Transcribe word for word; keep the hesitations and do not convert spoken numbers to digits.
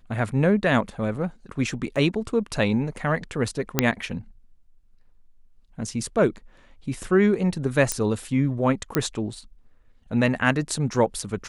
I have no doubt, however, that we shall be able to obtain the characteristic reaction." As he spoke, he threw into the vessel a few white crystals, and then added some drops of a